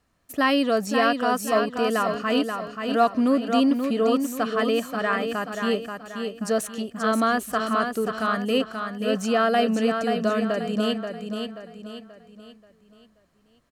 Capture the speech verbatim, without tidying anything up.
यसलाई रजियाका सौतेला भाइ रक्नुद्दिन फिरोज शाहले हराएका थिए, जसकी आमा शाह तुर्कानले रजियालाई मृत्युदण्ड दिने।